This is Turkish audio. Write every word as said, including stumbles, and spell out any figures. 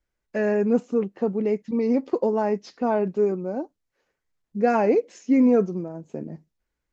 e, nasıl kabul etmeyip olay çıkardığını gayet yeniyordum ben seni.